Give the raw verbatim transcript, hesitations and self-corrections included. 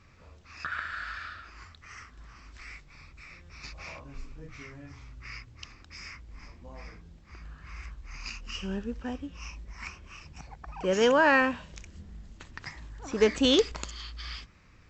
Show everybody. There they were. See the teeth?